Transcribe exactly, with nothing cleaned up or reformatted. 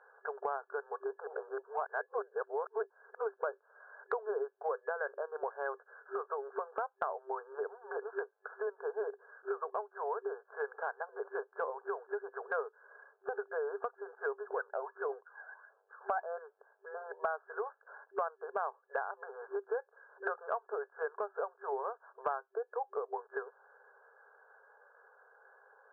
Thông qua gần một tiến trình nghiệm hoạn án nuôi trẻ búa nuôi, nuôi bệnh, công nghệ của Dalan Animal Health sử dụng phương pháp tạo mồi nhiễm miễn dịch xuyên thế hệ, sử dụng ong chúa để truyền khả năng miễn dịch cho ấu trùng trước khi chúng nở. Trên thực tế, vaccine chứa vi khuẩn ấu trùng Phaeton-Bacillus toàn tế bào đã bị giết chết, được ong thổi truyền qua sữa ong chúa và kết thúc ở buồng trứng.